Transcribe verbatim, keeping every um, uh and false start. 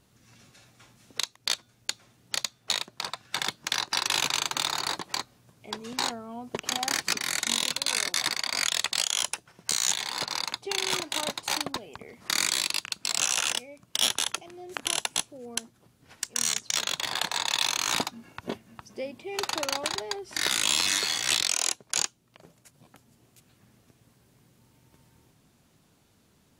And these are all the cats in the world. Doing the part two later. Here. And then part four. Stay tuned for all this.